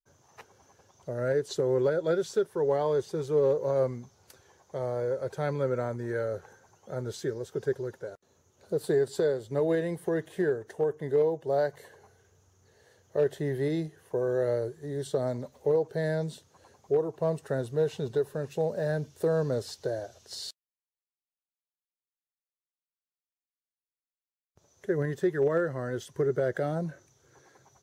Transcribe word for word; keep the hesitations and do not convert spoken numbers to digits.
All right, so let, let it sit for a while. It says uh, um, uh, a time limit on the uh, on the seal. Let's go take a look at that. Let's see. It says no waiting for a cure. Torque and Go black R T V for uh, use on oil pans, water pumps, transmissions, differential, and thermostats. Okay, when you take your wire harness to put it back on,